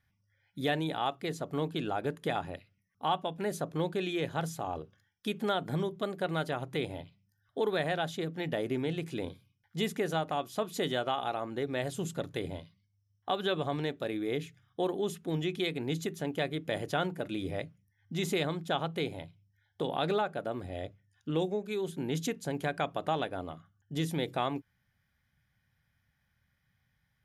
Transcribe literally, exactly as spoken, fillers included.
यानी आपके सपनों की लागत क्या है, आप अपने सपनों के लिए हर साल कितना धन उत्पन्न करना चाहते हैं और वह राशि अपनी डायरी में लिख लें जिसके साथ आप सबसे ज़्यादा आरामदेह महसूस करते हैं। अब जब हमने परिवेश और उस पूंजी की एक निश्चित संख्या की पहचान कर ली है जिसे हम चाहते हैं, तो अगला कदम है लोगों की उस निश्चित संख्या का पता लगाना जिसमें काम